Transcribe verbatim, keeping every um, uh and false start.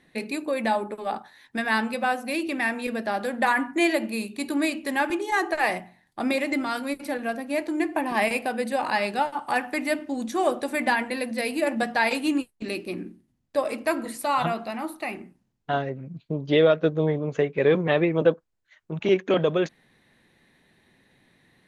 लेती हूँ, कोई डाउट होगा। मैं मैम के पास गई कि मैम ये बता दो, डांटने लग गई कि तुम्हें इतना भी नहीं आता है। और मेरे दिमाग में चल रहा था कि यार तुमने पढ़ाया कब है जो आएगा, और फिर जब पूछो तो फिर डांटने लग जाएगी और बताएगी नहीं लेकिन। तो इतना गुस्सा आ रहा हाँ होता ना उस टाइम। हाँ, ये बात तो तुम एकदम सही कह रहे हो। मैं भी मतलब उनकी एक तो डबल